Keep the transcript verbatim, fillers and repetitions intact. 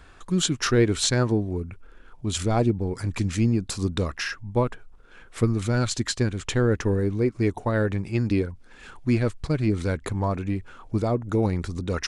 exclusive trade of sandalwood was valuable and convenient to the Dutch, but from the vast extent of territory lately acquired in India, we have plenty of that commodity without going to the Dutch